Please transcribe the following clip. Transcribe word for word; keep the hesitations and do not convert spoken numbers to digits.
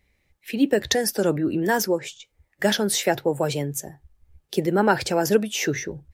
Filipek często robił im na złość, gasząc światło w łazience. Kiedy mama chciała zrobić siusiu,